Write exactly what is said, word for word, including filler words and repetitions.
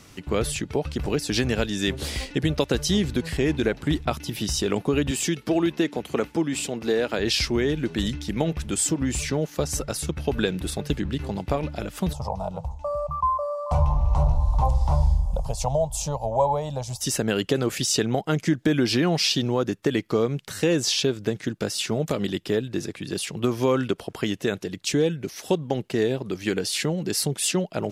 C'est quoi ce support qui pourrait se généraliser? Et puis une tentative de créer de la pluie artificielle. En Corée du Sud, pour lutter contre la pollution de l'air, a échoué. Le pays qui manque de solutions face à ce problème de santé publique. On en parle à la fin de ce journal. La pression monte sur Huawei. La justice américaine a officiellement inculpé le géant chinois des télécoms. treize chefs d'inculpation, parmi lesquels des accusations de vol, de propriété intellectuelle, de fraude bancaire, de violation des sanctions à l'encontre